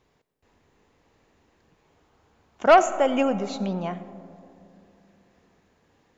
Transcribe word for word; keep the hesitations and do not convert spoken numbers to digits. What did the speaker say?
Просто любишь меня.